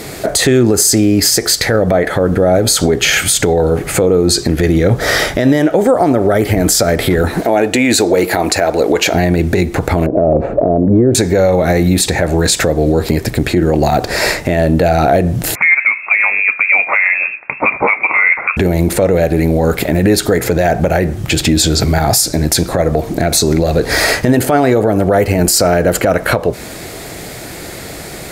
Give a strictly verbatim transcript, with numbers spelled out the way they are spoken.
Two LaCie six terabyte hard drives, which store photos and video. And then over on the right-hand side here, oh, I do use a Wacom tablet, which I am a big proponent of. Um, years ago, I used to have wrist trouble working at the computer a lot, and uh, I'd doing photo editing work, and it is great for that, but I just use it as a mouse, and it's incredible. Absolutely love it. And then finally, over on the right-hand side, I've got a couple